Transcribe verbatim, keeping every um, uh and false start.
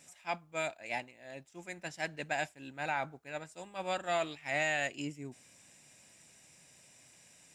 تسحب يعني، آه، تشوف انت شد بقى في الملعب وكده، بس هم بره الحياة ايزي.